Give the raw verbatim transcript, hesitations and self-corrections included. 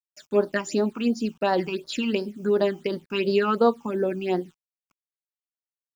exportación principal de Chile durante el período colonial.